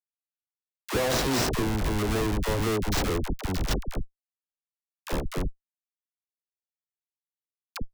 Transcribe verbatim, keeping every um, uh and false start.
Last week came from the name of our Lord and Savior.